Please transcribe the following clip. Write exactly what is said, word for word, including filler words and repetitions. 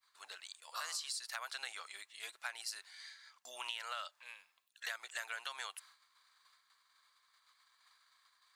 的理由。但是其实台湾真的有有有一个判例是五年了，嗯，两两个人都没有。